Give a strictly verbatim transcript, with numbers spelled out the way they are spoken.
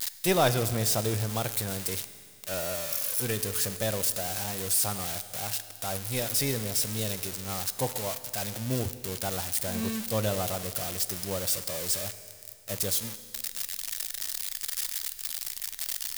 tilaisuus, missä oli yhden markkinointiyrityksen perustaja, ja hän just sanoi, että tämä on siitä mielessä mielenkiintoinen alas. Koko tämä niinku muuttuu tällä hetkellä mm. niinku todella radikaalisti vuodesta toiseen. Et jos